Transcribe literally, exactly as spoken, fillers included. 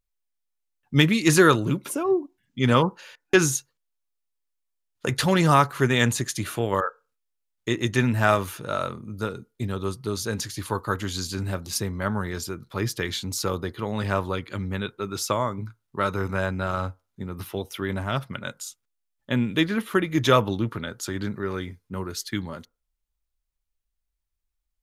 Maybe is there a loop though? You know, because like Tony Hawk for the N sixty-four, it, it didn't have uh, the you know those those N sixty-four cartridges didn't have the same memory as the PlayStation, so they could only have like a minute of the song rather than uh, you know the full three and a half minutes. And they did a pretty good job of looping it, so you didn't really notice too much.